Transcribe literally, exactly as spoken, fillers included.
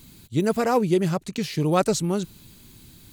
یہِ نفر آو ییٚمہِ ہفتہٕ کِس شروعاتس منٛز۔